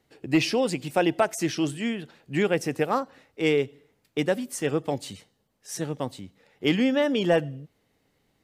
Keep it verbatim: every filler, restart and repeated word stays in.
des choses et qu'il ne fallait pas que ces choses durent, durent et cetera. Et, et David s'est repenti, s'est repenti. Et lui-même, il a